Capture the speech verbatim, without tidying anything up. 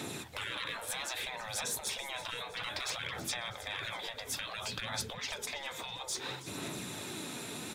sehr, sehr vielen Resistance-Linien an Tesla-Aktien. Wir haben hier die zweihundert Tages-Durchschnittslinie vor uns.